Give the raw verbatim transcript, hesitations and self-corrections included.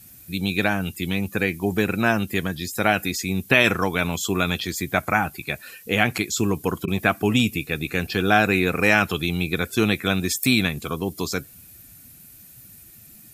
di migranti, mentre governanti e magistrati si interrogano sulla necessità pratica e anche sull'opportunità politica di cancellare il reato di immigrazione clandestina introdotto sette